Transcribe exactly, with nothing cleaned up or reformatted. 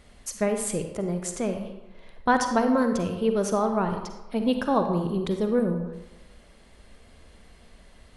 was very sick the next day, but by Monday he was all right, and he called me into the room.